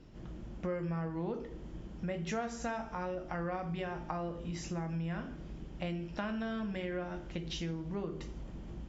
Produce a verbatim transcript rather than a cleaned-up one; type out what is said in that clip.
Burmah Road, Madrasah Al Arabiah Al Islamiah and Tanah Merah Kechil Road.